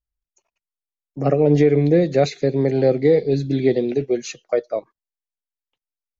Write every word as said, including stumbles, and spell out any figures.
Барган жеримде жаш фермерлерге өз билгенимди бөлүшүп кайтам.